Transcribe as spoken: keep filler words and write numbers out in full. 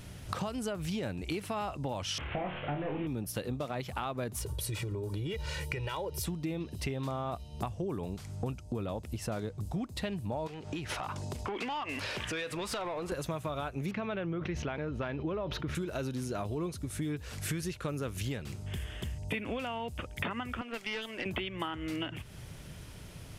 Konservieren. Eva Brosch forscht an der Uni Münster im Bereich Arbeitspsychologie genau zu dem Thema Erholung und Urlaub. Ich sage guten Morgen, Eva. Guten Morgen. So, jetzt musst du aber uns erstmal verraten, wie kann man denn möglichst lange sein Urlaubsgefühl, also dieses Erholungsgefühl, für sich konservieren? Den Urlaub kann man konservieren, indem man